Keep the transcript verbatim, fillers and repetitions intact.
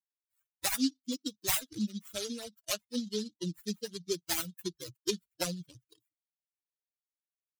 Dann klicke gleich in den Shownotes auf den Link und sichere dir dein Ticket. Ich freue mich auf dich.